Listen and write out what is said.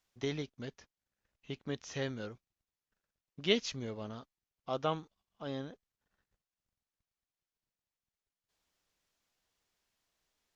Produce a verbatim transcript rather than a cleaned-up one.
Deli Hikmet. Hikmet'i sevmiyorum. Geçmiyor bana. Adam yani